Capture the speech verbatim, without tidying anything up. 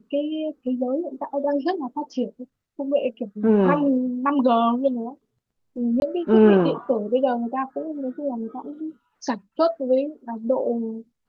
cái thế giới hiện tại đang rất là phát triển công nghệ kiểu ừ năm năm G như nữa. Thì những cái thiết bị điện ừ tử bây giờ người ta cũng nói chung là người ta cũng sản xuất với là độ